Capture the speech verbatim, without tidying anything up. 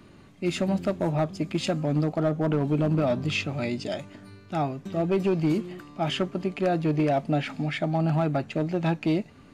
এই সমস্ত প্রভাব চিকিৎসা বন্ধ করার পরে অবিলম্বে অদৃশ্য হয়ে যায়। তাও তবে যদি পার্শ্ব প্রতিক্রিয়া যদি আপনার সমস্যা মনে হয় বা চলতে থাকে